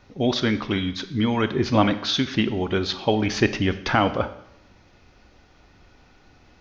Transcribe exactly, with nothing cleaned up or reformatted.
also includes Murid Islamic Sufi order's holy city of Tauba.